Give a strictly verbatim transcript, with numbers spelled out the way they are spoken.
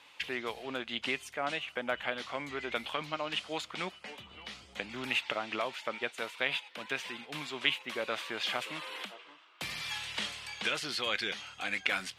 Schläge, ohne die geht's gar nicht. Wenn da keine kommen würde, dann träumt man auch nicht groß genug. Wenn du nicht dran glaubst, dann jetzt erst recht. Und deswegen umso wichtiger, dass wir es schaffen. Das ist heute eine ganz